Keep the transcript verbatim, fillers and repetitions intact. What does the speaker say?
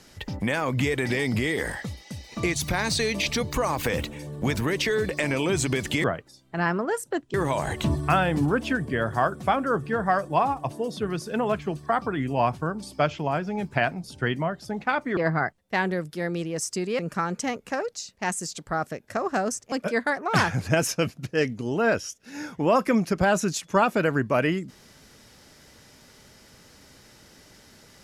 Now get it in gear. It's Passage to Profit with Richard and Elizabeth Gearhart. And I'm Elizabeth Gearhart. I'm Richard Gearhart, founder of Gearhart Law, a full-service intellectual property law firm specializing in patents, trademarks, and copyright. Gearhart, founder of Gear Media Studio and content coach, Passage to Profit co-host with Gearhart Law. That's a big list. Welcome to Passage to Profit, everybody.